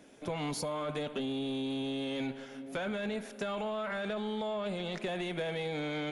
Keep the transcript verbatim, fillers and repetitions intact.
كنتم صادقين. فمن افترى على الله الكذب من